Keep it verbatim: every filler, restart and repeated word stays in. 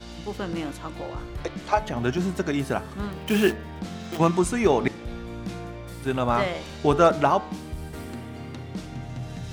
部分没有超过啊。欸、他讲的就是这个意思啦。嗯，就是我们不是有真的吗？对，我的老